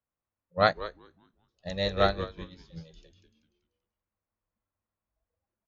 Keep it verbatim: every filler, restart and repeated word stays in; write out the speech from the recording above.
right? And then run the three D simulation.